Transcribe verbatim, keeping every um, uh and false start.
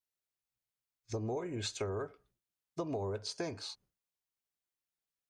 The more you stir, the more it stinks.